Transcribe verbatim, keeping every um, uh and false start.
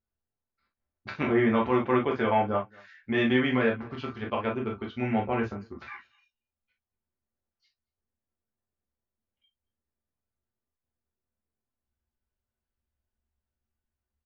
Oui, oui, non, pour le pour le coup, c'est vraiment bien. Mais mais oui, moi, il y a beaucoup de choses que j'ai pas regardées parce que tout le monde m'en parle et ça me saoule.